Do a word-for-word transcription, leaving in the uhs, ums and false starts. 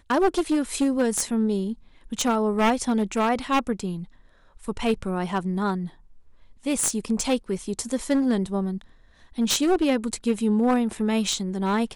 I will give you a few words from me, which I will write on a dried haberdine, for paper I have none. This you can take with you to the Finland woman, and she will be able to give you more information than I